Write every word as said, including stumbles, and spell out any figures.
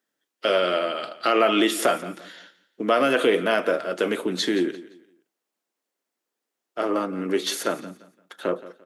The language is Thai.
เอ่ออารันลิสันคุณบ้านน่าจะเคยเห็นหน้าแต่อาจจะไม่คุ้นชื่ออารันริชสันครับ